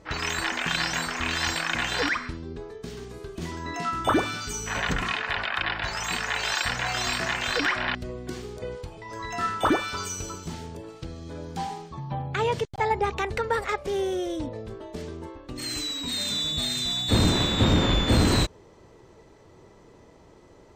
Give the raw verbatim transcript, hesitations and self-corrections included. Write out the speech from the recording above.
Ayo kita ledakan kembang api.